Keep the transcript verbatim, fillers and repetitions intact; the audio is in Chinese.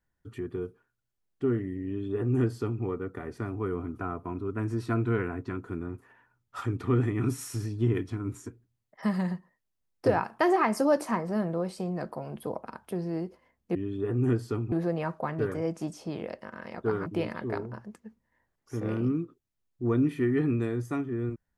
觉得对于人的生活的改善会有很大的帮助，但是相对来讲，可能很多人要失业这样子。对对，啊，但是还是会产生很多新的工作啦，就是于人的生活，比如说你要管理这对些机器人啊，要帮对，没他电啊，干嘛错，的，可所以能文学院的商学院